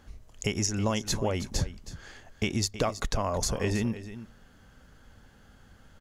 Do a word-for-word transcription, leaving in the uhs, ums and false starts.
It is lightweight. It is ductile, so it is in